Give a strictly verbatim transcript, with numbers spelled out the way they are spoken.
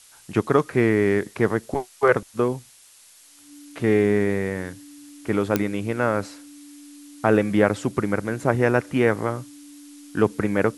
Yo creo que, que recuerdo que, que los alienígenas, al enviar su primer mensaje a la Tierra, lo primero